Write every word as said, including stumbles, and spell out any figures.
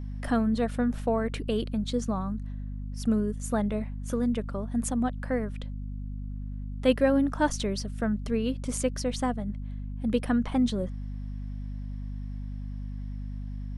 Cones are from four to eight inches long, smooth, slender, cylindrical, and somewhat curved. They grow in clusters of from three to six or seven and become pendulous.